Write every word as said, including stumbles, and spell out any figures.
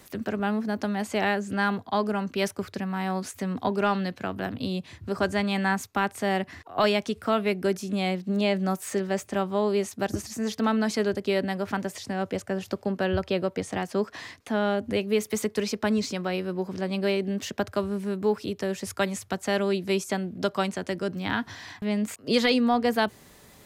z tym problemów, natomiast ja znam ogrom piesków, które mają z tym ogromny problem i wychodzenie na spacer o jakiejkolwiek godzinie, nie w noc sylwestrową jest bardzo stresujące. Zresztą mam na osiedlu takiego jednego fantastycznego pieska, zresztą kumpel Lokiego, pies racuch. To jakby jest piesek, który się panicznie boi wybuchów. Dla niego jeden przypadkowy wybuch i to już jest koniec spaceru i wyjścia do końca tego dnia. Więc jeżeli mogę za